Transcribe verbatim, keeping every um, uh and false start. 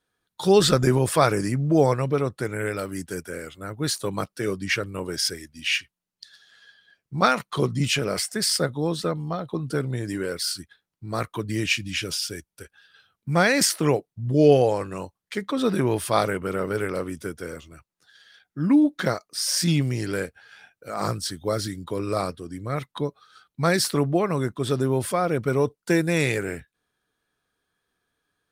Cosa devo fare di buono per ottenere la vita eterna? Questo Matteo diciannove sedici. Marco dice la stessa cosa, ma con termini diversi. Marco dieci diciassette. Maestro buono, che cosa devo fare per avere la vita eterna? Luca, simile, anzi quasi incollato di Marco, maestro buono, che cosa devo fare per ottenere